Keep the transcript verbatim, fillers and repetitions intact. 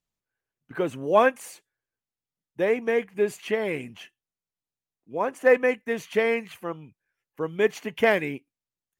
Because once they make this change, once they make this change from, from Mitch to Kenny,